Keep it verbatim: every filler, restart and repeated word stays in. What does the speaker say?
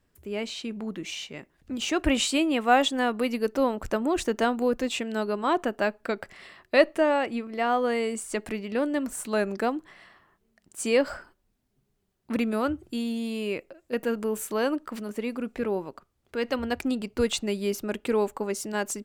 настоящее и будущее. Еще при чтении важно быть готовым к тому, что там будет очень много мата, так как это являлось определенным сленгом тех времен, и это был сленг внутри группировок. Поэтому на книге точно есть маркировка восемнадцать